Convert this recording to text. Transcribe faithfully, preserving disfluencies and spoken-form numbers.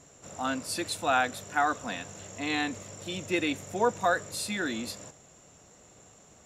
on Six Flags Power Plant, and he did a four-part series